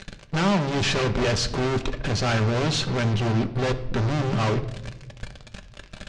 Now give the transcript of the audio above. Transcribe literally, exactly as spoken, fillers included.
Now you shall be as good as I was when you let the moon out.